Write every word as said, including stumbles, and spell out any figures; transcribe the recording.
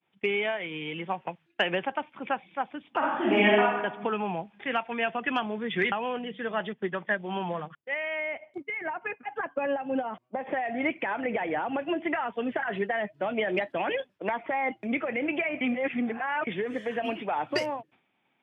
P A et les enfants. Ça, ça, ça, ça se passe très bien pour le moment. C'est la première fois que maman veut jouer. Là, on est sur le Radio Freedom, c'est un bon moment là. Et là, peut faire la colle là, mon ben c'est lui les calme les gars. Moi, comme c'est garçon, mais ça a joué dans l'instant, mais il y a ton. On a fait, me connaît, me gagne, me filme là, je vais me faire mon petit garçon.